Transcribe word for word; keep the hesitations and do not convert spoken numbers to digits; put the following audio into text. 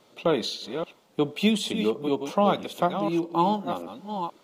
place, your beauty, your, your pride, the fact that you aren't none.